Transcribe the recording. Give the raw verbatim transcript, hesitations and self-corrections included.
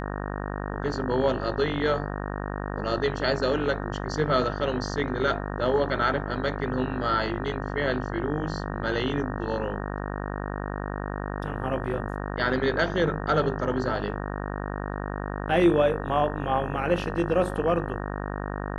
وكسب هو القضية، والقضية مش عايز اقول لك مش كسبها ودخلهم السجن، لا ده هو كان عارف اماكن هم عاينين فيها الفلوس ملايين الدولارات. يا نهار ابيض. يعني من الاخر قلب الترابيزة عليهم. ايوه، ما ما معلش دي دراسته برضه.